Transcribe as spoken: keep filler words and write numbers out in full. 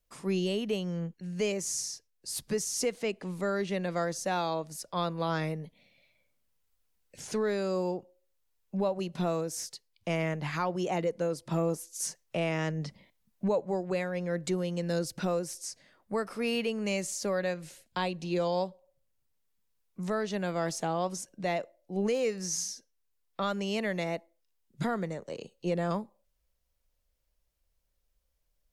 creating this specific version of ourselves online through what we post and how we edit those posts and what we're wearing or doing in those posts. We're creating this sort of ideal version of ourselves that lives on the internet permanently, you know?